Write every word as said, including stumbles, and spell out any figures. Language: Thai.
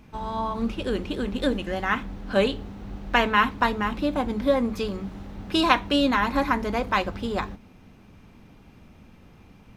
มองที่อื่นที่อื่นที่อื่นอีกเลยนะเฮ้ยไปมะไปมะพี่ไปเป็นเพื่อนจริงพี่แฮปปี้นะถ้าทันจะได้ไปกับพี่อะ